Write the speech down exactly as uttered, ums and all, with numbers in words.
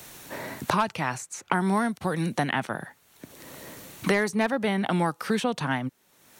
Podcasts are more important than ever. There's never been a more crucial time